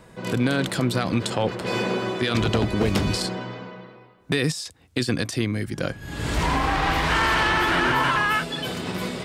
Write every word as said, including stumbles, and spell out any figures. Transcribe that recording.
The nerd comes out on top, the underdog wins. This isn't a teen movie though.